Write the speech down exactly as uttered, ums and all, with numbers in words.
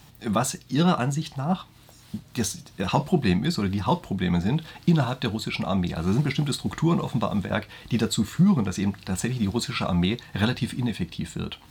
was Ihrer Ansicht nach das Hauptproblem ist oder die Hauptprobleme sind innerhalb der russischen Armee. Also es sind bestimmte Strukturen offenbar am Werk, die dazu führen, dass eben tatsächlich die russische Armee relativ ineffektiv wird.